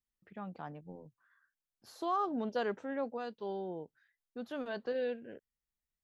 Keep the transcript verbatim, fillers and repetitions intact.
필요한 게 아니고 수학 문제를 풀려고 해도 요즘 애들